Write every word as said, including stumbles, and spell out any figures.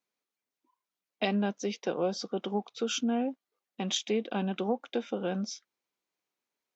Ändert sich der äußere Druck zu schnell, entsteht eine Druckdifferenz.